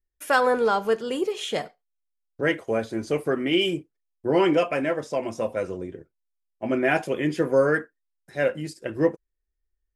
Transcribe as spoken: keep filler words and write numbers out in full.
fell in love with leadership? Great question. So for me, growing up, I never saw myself as a leader. I'm a natural introvert. Had used I grew up